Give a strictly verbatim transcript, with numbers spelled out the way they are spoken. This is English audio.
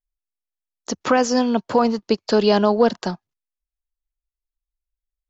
The president appointed Victoriano Huerta.